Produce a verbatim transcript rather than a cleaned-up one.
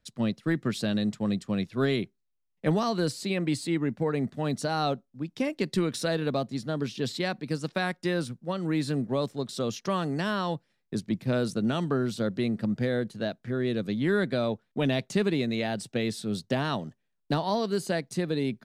six point three percent in twenty twenty-three. And while the C N B C reporting points out, we can't get too excited about these numbers just yet, because the fact is, one reason growth looks so strong now is because the numbers are being compared to that period of a year ago when activity in the ad space was down. Now, all of this activity